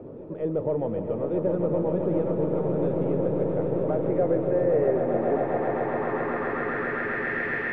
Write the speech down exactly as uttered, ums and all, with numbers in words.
El mejor momento, ¿no? Ese es el mejor momento y ya nos centramos en el siguiente espectáculo. Básicamente...